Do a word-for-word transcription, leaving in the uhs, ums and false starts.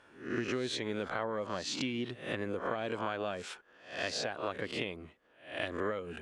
Rejoicing in the power of my steed and in the pride of my life, I sat like a king and rode.